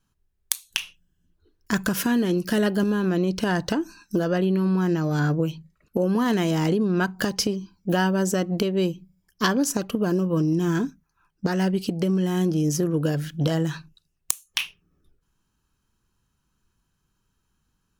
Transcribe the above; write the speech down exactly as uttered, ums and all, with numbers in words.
Akafaananyi kalaga maama ne taata nga balina omwana waabwe. Omwana yali mu makkati g'abazadde be. Abasatu bano bonna balabikidde mu langi nzirugavu ddala.